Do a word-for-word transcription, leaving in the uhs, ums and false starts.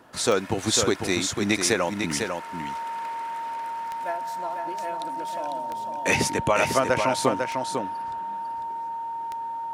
Sonne pour vous souhaiter une excellente nuit. Et ce n'est pas la fin de la chanson.